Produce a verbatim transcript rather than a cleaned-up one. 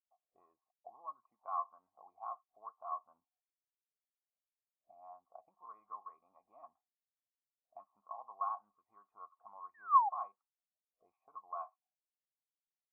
is a little under two thousand, but we have four thousand. And I think we're ready to go raiding again. And since all the Latins appear to have come over here to fight, they should have left